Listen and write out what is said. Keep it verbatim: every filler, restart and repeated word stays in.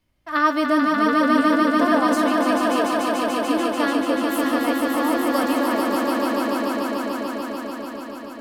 आवेदन